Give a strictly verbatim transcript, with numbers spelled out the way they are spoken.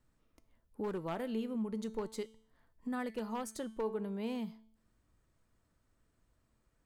ஒரு வாரம் லீவு முடிஞ்சு போச்சு. நாளைக்கு ஹாஸ்டல் போகணுமே.